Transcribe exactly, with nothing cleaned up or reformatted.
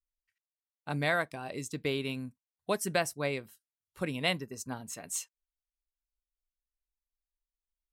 America is debating what's the best way of putting an end to this nonsense.